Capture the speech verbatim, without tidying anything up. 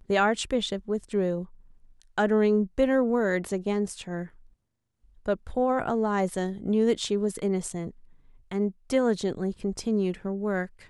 The archbishop withdrew, uttering bitter words against her. But poor Eliza knew that she was innocent, and diligently continued her work.